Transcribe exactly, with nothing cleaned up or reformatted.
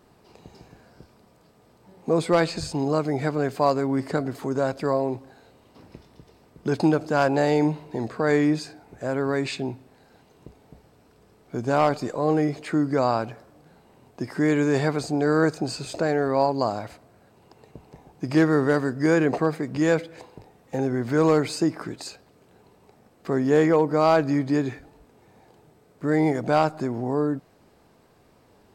Most righteous and loving Heavenly Father, we come before thy throne, lifting up thy name in praise, adoration. For thou art the only true God, the creator of the heavens and the earth and sustainer of all life, the giver of every good and perfect gift and the revealer of secrets. For yea, O God, you did bring about the word